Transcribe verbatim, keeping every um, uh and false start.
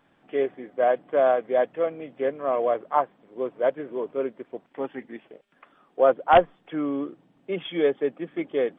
case is that uh, the Attorney General was asked, because that is the authority for prosecution, was asked to issue a certificate